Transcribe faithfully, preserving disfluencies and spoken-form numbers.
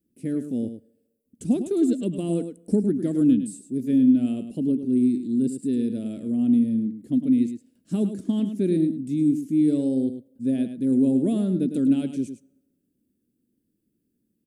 careful. Talk to us about corporate governance within uh, publicly listed uh, Iranian companies. How confident do you feel that they're well run, that they're not just